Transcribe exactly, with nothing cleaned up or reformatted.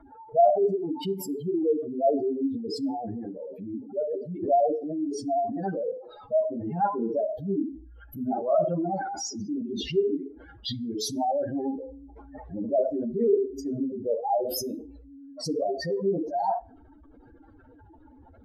That is what keeps the heat away from rising into the small handle. If you let the heat rise into the small handle, what's going to happen is that heat from that larger mass is going to distribute to your smaller handle. And what that's going to do, it's going to make it go out of sync. So by tilting with that,